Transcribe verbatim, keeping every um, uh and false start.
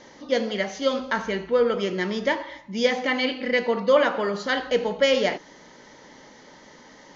y admiración hacia el pueblo vietnamita, Díaz-Canel recordó la colosal epopeya